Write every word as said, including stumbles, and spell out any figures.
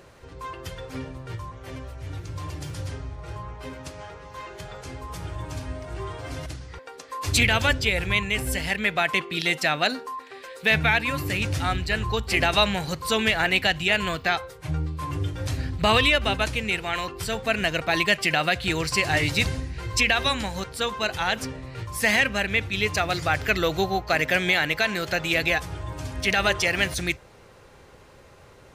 Chirawa chairman ने शहर में बांटे पीले चावल, व्यापारियों सहित आमजन को चिड़ावा महोत्सव में आने का दिया न्योता। बावलिया बाबा के निर्वाणोत्सव पर नगरपालिका चिड़ावा की ओर से आयोजित चिड़ावा महोत्सव पर आज शहर भर में पीले चावल बांटकर लोगों को कार्यक्रम में आने का न्योता दिया गया। चिड़ावा चेयरमैन सुमित